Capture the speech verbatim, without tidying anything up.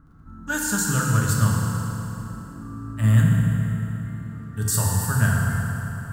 Let's just learn what is known. And that's all for now.